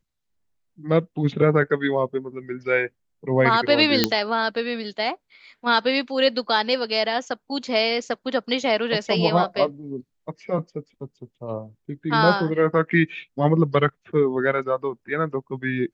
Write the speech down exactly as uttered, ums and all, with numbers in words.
मैं पूछ रहा था कभी वहां पे मतलब मिल जाए, प्रोवाइड वहां पे करवा भी दे वो। मिलता है, वहां पे भी मिलता है। वहां पे भी पूरे दुकानें वगैरह सब कुछ है, सब कुछ अपने शहरों जैसा अच्छा ही है वहां वहाँ पे। अब, अच्छा अच्छा अच्छा अच्छा अच्छा, ठीक ठीक। मैं सोच हाँ। रहा था कि वहां मतलब बर्फ वगैरह ज्यादा होती है ना, तो कभी